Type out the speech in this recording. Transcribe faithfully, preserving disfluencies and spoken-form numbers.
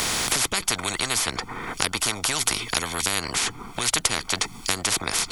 Suspected when innocent, I became guilty out of revenge, was detected and dismissed.